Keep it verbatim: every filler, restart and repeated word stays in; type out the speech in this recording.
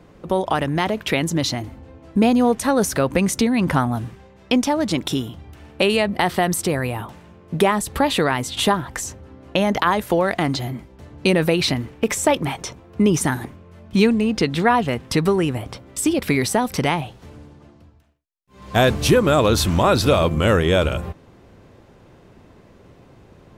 automatic transmission, manual telescoping steering column, intelligent key, A M F M stereo, gas pressurized shocks, and I four engine. Innovation, excitement, Nissan. You need to drive it to believe it. See it for yourself today. At Jim Ellis Mazda of Marietta.